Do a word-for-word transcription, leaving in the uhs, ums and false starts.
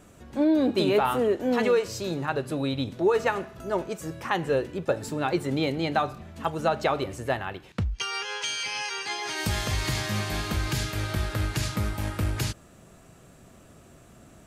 嗯地方，嗯、它就会吸引他的注意力，不会像那种一直看着一本书，然后一直念念到他不知道焦点是在哪里。